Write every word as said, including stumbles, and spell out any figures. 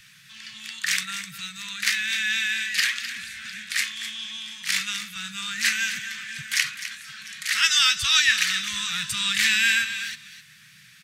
منو عطایه منو عطایه